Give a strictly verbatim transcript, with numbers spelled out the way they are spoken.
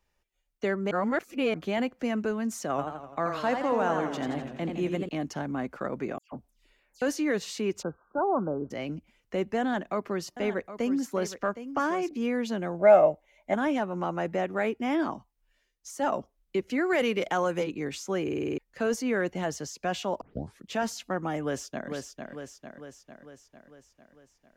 They're aromorphic organic bamboo and silk, are hypoallergenic, and even antimicrobial. Those of your sheets are so amazing. They've been on Oprah's favorite Oprah's things favorite list for five list. years in a row, and I have them on my bed right now. So if you're ready to elevate your sleep, Cozy Earth has a special just for my listeners. Listener, listener, listener, listener, listener, listener.